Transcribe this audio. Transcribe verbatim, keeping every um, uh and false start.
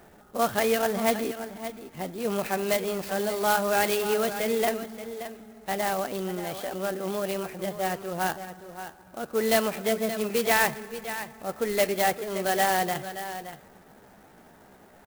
وخير الهدي هدي محمد صلى الله عليه وسلم ألا وإن شر الأمور محدثاتها وكل محدثة بدعة وكل بدعة ضلالة.